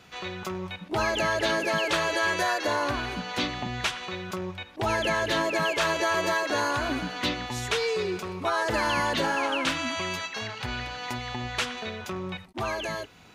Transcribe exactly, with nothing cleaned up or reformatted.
哇哒哒哒哒哒哒哒，哇哒哒哒哒哒哒哒 ，sweet 哇哒哒，哇哒。